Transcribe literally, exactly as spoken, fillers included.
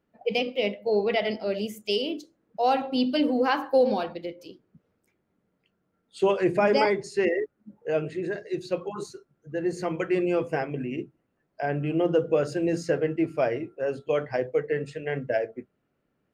detected COVID at an early stage, or people who have comorbidity? So if I then, might say, um, if suppose there is somebody in your family and you know the person is seventy-five, has got hypertension and diabetes,